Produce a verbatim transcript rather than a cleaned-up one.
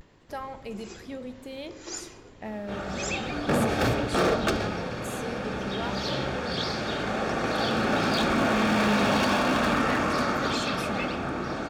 temps et des priorités, euh, c'est de pouvoir